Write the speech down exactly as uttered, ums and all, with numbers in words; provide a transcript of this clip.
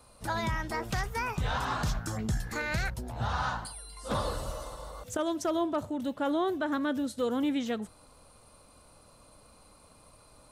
салом салом ба хурду калон ба ҳама дӯстдорони вижагуфт